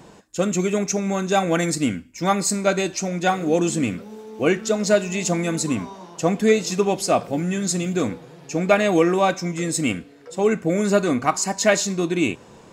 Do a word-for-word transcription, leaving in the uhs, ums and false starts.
전 조계종 총무원장 원행스님, 중앙승가대 총장 월우스님, 월정사주지 정념스님, 정토회 지도법사 법륜스님 등 종단의 원로와 중진스님, 서울 봉은사 등 각 사찰 신도들이